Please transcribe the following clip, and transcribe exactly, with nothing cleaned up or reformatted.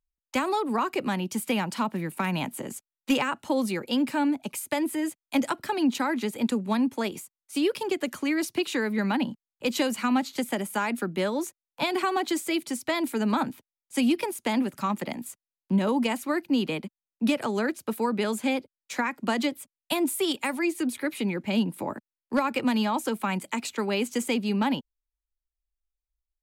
Download Rocket Money to stay on top of your finances. The app pulls your income, expenses, and upcoming charges into one place, so you can get the clearest picture of your money. It shows how much to set aside for bills and how much is safe to spend for the month, so you can spend with confidence. No guesswork needed. Get alerts before bills hit, track budgets, and see every subscription you're paying for. Rocket Money also finds extra ways to save you money,